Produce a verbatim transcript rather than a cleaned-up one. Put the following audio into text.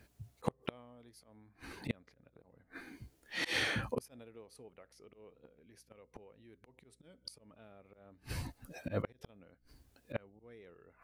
korta liksom egentligen. Eller har vi. Och sen är det då sovdags och då eh, lyssnar jag på ljudbok just nu som är, eh, vad heter den nu? Aware